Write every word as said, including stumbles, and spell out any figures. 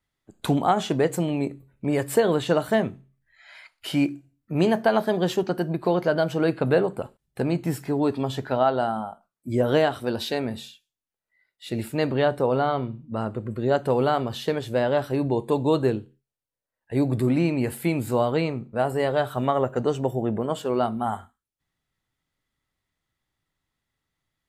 טומאה שבעצם הוא מייצר זה שלכם. כי מי נתן לכם רשות לתת ביקורת לאדם שלא יקבל אותה? תמיד תזכרו את מה שקרה לירח ולשמש, שלפני בריאת העולם, בבריאת העולם, השמש והירח היו באותו גודל, היו גדולים, יפים, זוהרים, ואז הירח אמר לקדוש ברוך הוא, ריבונו של עולם, מה?